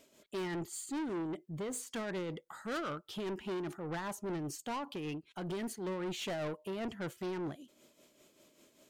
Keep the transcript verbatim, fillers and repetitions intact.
And soon, this started her campaign of harassment and stalking against Lori Show and her family.